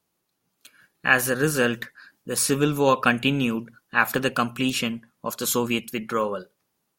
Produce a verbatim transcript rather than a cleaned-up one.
As a result, the Civil War continued after the completion of the Soviet withdrawal.